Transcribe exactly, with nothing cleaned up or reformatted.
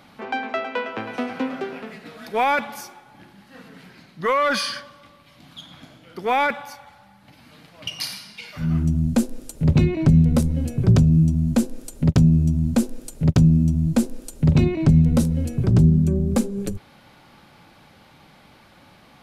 Droite, gauche, droite.